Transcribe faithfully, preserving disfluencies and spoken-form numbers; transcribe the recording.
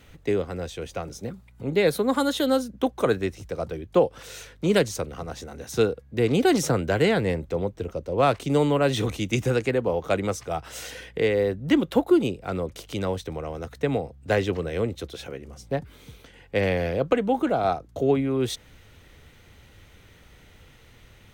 っていう話をしたんですね。でその話はなぜどっから出てきたかというと、ニラジさんの話なんです。でニラジさん誰やねんって思ってる方は昨日のラジオを聞いていただければ分かりますが、えー、でも特にあの聞き直してもらわなくても大丈夫なようにちょっと喋りますね。えー、やっぱり僕らこういう